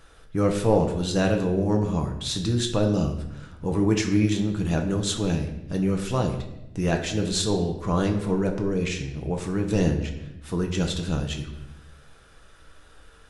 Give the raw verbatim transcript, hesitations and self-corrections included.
Your fault was that of a warm heart, seduced by love, over which reason could have no sway, and your flight, the action of a soul crying for reparation or for revenge, fully justifies you.